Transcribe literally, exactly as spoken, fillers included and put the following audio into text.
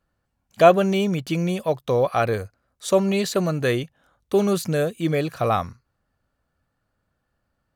गाबोननि मिटिंनि अक्ट आरो समनि सोमोन्दै तनुजनो इमेल खालाम।